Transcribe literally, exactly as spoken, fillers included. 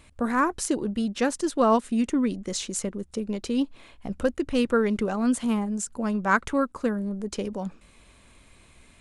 "Perhaps it would be just as well for you to read this," she said with dignity, and put the paper into Ellen's hands, going back to her clearing of the table.